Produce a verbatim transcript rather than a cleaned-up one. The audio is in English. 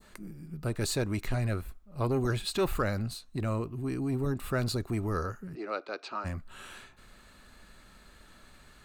like I said, we kind of, although we're still friends, you know, we, we weren't friends like we were, you know, at that time.